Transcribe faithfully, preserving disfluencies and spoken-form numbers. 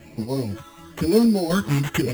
Well, to learn more and to